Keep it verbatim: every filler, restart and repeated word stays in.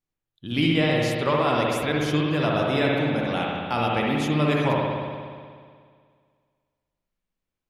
L'illa es troba a l'extrem sud de la badia Cumberland, a la península de Horn.